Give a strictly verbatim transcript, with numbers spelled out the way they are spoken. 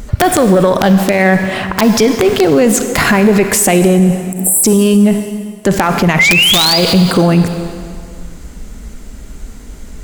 That's a little unfair. I did think it was kind of exciting seeing the Falcon actually fly and going